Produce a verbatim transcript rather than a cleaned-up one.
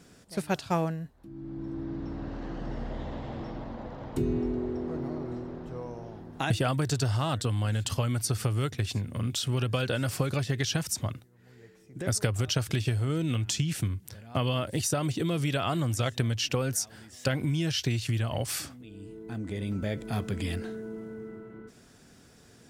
zu vertrauen. Ich arbeitete hart, um meine Träume zu verwirklichen und wurde bald ein erfolgreicher Geschäftsmann. Es gab wirtschaftliche Höhen und Tiefen, aber ich sah mich immer wieder an und sagte mit Stolz, dank mir stehe ich wieder auf.